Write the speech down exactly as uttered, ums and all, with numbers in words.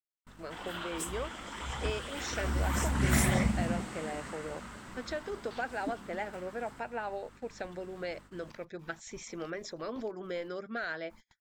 come un convegno, e uscendo dal convegno ero al telefono. A un certo punto parlavo al telefono, però parlavo forse a un volume non proprio bassissimo, ma insomma a un volume normale.